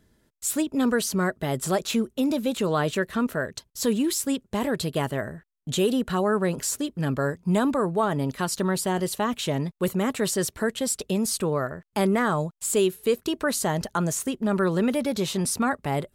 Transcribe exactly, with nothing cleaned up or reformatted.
Sleep Number Smart Beds let you individualize your comfort so you sleep better together. J D Power ranks Sleep Number number one in customer satisfaction with mattresses purchased in-store. And now, save fifty percent on the Sleep Number Limited Edition Smart Bed